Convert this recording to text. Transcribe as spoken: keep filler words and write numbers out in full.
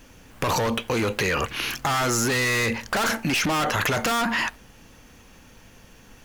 פחות או יותר. אז כך נשמעת הקלטה.